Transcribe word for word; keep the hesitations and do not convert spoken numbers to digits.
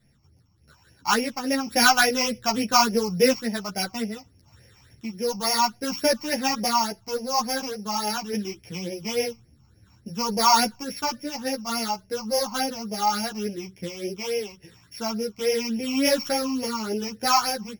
आइए पहले हम ख्याल आइए कवि का जो उद्देश्य है बताते हैं कि जो बात सच है बात वो हर बार लिखेंगे, जो बात सच है बात वो हर बार लिखेंगे, सबके लिए सम्मान का